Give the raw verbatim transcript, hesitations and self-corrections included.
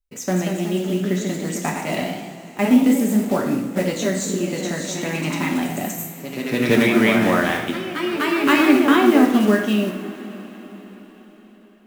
from a uniquely Christian perspective. I think this is important for the church to be the church during a time like this. Couldn't agree more. I, I, I know from working